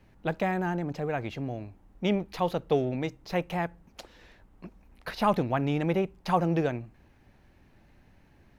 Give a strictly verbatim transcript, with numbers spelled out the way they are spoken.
แล้วแก้หน้าเนี่ยมันใช้เวลากี่ชั่วโมงนี่เช่าสตูไม่ใช่แค่เช่าถึงวันนี้นะไม่ได้เช่าทั้งเดือน